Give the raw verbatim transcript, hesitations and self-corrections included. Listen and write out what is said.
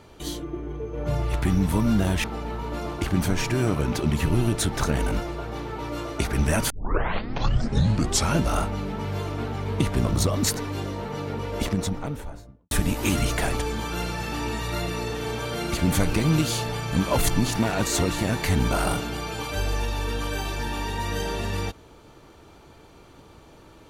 Ich, ich bin wundersch... Ich bin verstörend und ich rühre zu Tränen. Ich bin wertvoll und unbezahlbar. Ich bin umsonst. Ich bin zum Anfassen für die Ewigkeit. Ich bin vergänglich und oft nicht mal als solche erkennbar.